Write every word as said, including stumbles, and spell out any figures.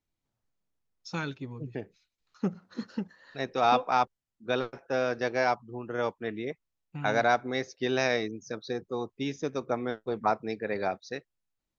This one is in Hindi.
साल की बोली। नहीं तो आप तो आप गलत जगह आप ढूंढ रहे हो अपने लिए। हम्म। अगर आप में स्किल है इन सब से तो तीस से तो कम में कोई बात नहीं करेगा आपसे।